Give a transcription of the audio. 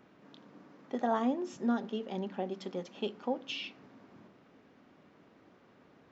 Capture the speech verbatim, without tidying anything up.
did the Lions not give any credit to their head coach